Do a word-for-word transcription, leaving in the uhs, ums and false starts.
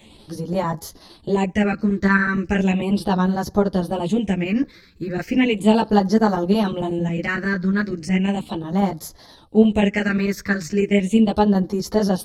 exiliats. L'acte va comptar amb parlaments davant les portes de l'Ajuntament i va finalitzar a la platja de l'Alguer amb l'enlairada d'una dotzena de fanalets, un per cada mes que els líders independentistes